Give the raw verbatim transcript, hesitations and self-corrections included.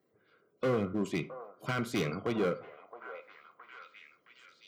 เออดูสิความเสี่ยงเขาก็เยอะ